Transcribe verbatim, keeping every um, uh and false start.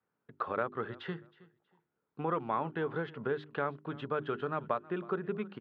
ଖରାପ ରହିଛି। ମୋର ମାଉଣ୍ଟ ଏଭରେଷ୍ଟ ବେସ୍ କ୍ୟାମ୍ପକୁ ଯିବା ଯୋଜନା ବାତିଲ କରିଦେବି କି?